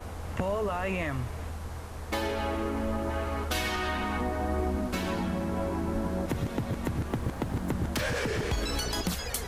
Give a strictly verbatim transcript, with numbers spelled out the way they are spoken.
Paul I am.